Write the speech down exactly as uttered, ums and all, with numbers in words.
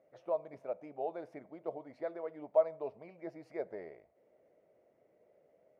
Esto administrativo del Circuito Judicial de Valledupar en dos mil diecisiete.